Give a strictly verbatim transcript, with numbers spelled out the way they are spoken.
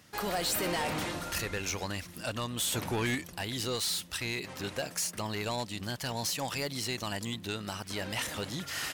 Courage Sénac. Très belle journée. Un homme secouru à Isos, près de Dax, dans les Landes. Une intervention réalisée dans la nuit de mardi à mercredi.